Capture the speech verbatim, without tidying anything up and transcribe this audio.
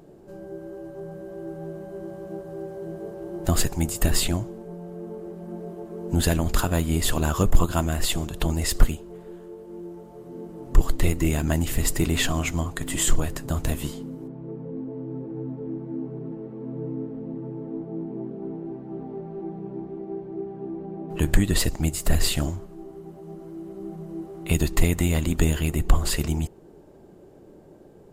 Dans cette méditation, nous allons travailler sur la reprogrammation de ton esprit pour t'aider à manifester les changements que tu souhaites dans ta vie. Le but de cette méditation est de t'aider à libérer des pensées limitantes.